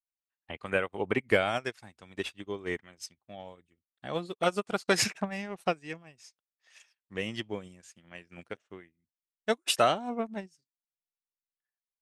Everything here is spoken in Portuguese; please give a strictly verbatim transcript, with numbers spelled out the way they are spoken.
Aí quando era obrigado, eu falei, "Ah, então me deixa de goleiro, mas assim, com ódio. Aí os- as outras coisas também eu fazia, mas bem de boinha, assim, mas nunca fui. Eu gostava, mas